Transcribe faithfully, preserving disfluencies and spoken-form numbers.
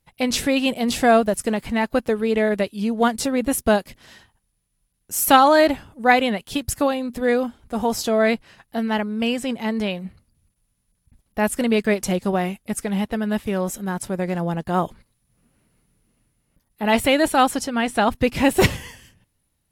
intriguing intro that's going to connect with the reader that you want to read this book, solid writing that keeps going through the whole story, and that amazing ending, that's going to be a great takeaway. It's going to hit them in the feels, and that's where they're going to want to go. And I say this also to myself because